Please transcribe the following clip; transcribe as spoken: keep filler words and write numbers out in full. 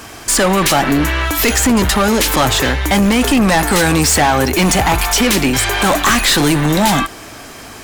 sew a button, fixing a toilet flusher, and making macaroni salad into activities they'll actually want.